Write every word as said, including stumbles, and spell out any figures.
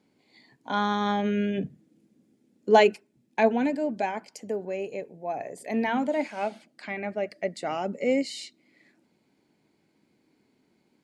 Um, like, I want to go back to the way it was. And now that I have kind of like a job-ish,